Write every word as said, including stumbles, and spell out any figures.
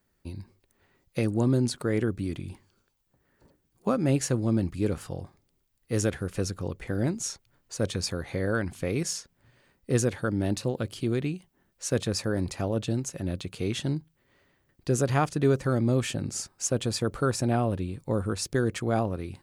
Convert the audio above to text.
A woman's greater beauty. What makes a woman beautiful? Is it her physical appearance, such as her hair and face? Is it her mental acuity, such as her intelligence and education? Does it have to do with her emotions, such as her personality or her spirituality,